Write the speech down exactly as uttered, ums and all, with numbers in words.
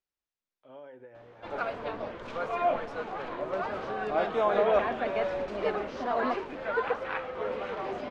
اه ايه ده يعني عارفه جت في دماغي مش هقول لك